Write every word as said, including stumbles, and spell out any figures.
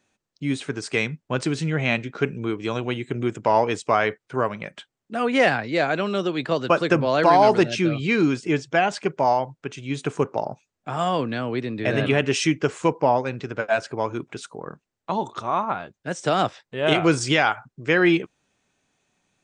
used for this game. Once it was in your hand, you couldn't move. The only way you can move the ball is by throwing it. No, yeah, yeah. I don't know that we called it but flicker ball. But the ball that, that you though. used, it was basketball, but you used a football. Oh, no, we didn't do and that. And then you had to shoot the football into the basketball hoop to score. Oh, God. That's tough. Yeah. It was, yeah, very...